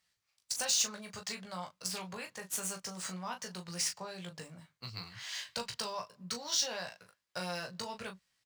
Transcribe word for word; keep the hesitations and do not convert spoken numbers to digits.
Все, що мені потрібно зробити, це зателефонувати до близької людини. Угу. Тобто дуже е, добре